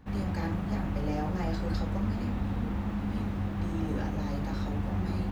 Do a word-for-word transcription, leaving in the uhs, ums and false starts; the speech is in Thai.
เตรียมการทุกอย่างไปแล้วไงคือเขาก็ไม่ได้ไม่ดีหรืออะไรแต่เขาก็ไม่